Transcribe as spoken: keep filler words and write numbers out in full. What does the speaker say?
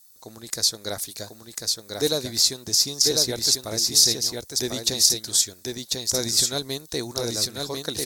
Comunicación gráfica, comunicación gráfica de la División de Ciencias y Artes para el Diseño de dicha institución, de dicha institución. Tradicionalmente una de las mejor calificadas